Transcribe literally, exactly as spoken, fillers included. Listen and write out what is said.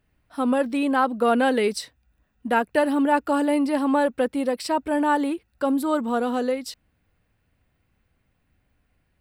हमर दिन आब गनल अछि। डाक्टर हमरा कहलनि जे हमर प्रतिरक्षा प्रणाली कमजोर भऽ रहल अछि।